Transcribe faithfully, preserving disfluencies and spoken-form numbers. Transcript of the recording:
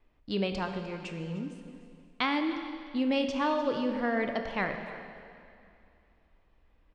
You may talk of your dreams, and you may tell what you heard a parrot.